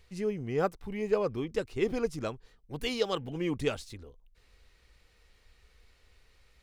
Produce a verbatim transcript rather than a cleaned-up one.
আমি যে ওই মেয়াদ ফুরিয়ে যাওয়া দইটা খেয়ে ফেলেছিলাম, ওতেই আমার বমি উঠে আসছিল।